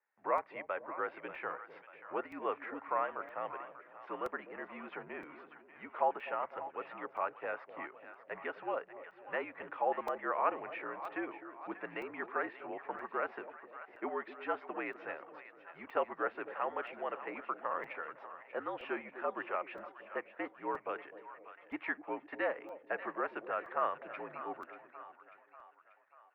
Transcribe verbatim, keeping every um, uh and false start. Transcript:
Brought to you by Progressive Insurance. Whether you love true crime or comedy, celebrity interviews or news, you call the shots on what's in your podcast queue. And guess what? Now you can call them on your auto insurance too, with the Name Your Price tool from Progressive. It works just the way it sounds. You tell Progressive how much you want to pay for car insurance, and they'll show you coverage options that fit your budget. Get your quote today at progressive dot com to join the over